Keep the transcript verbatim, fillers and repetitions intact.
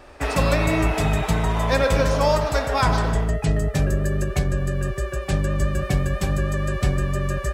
To leave in a disorderly fashion.